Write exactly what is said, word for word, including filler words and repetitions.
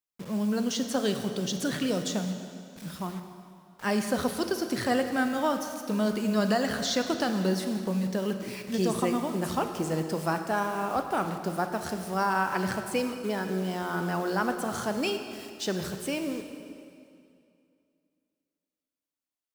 אומרים לנו שצריך אותו, שצריך להיות שם. נכון. ההיסחפות הזאת היא חלק מהמרוץ, זאת אומרת, היא נועדה לחשק אותנו באיזשהו מקום יותר לתוך המרוץ. נכון, כי זה לטובת, עוד פעם, לטובת החברה, הלחצים מה, מה, מהעולם הצרכני, שהם לחצים